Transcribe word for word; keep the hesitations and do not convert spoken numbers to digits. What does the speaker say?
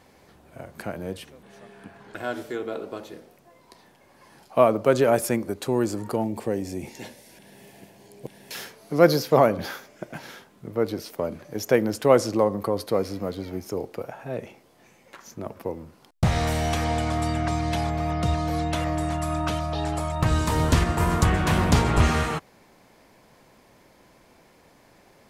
uh, cutting edge. How do you feel about the budget? Oh, the budget, I think the Tories have gone crazy. The budget's fine. The budget's fine. It's taken us twice as long and cost twice as much as we thought, but hey, it's not a problem.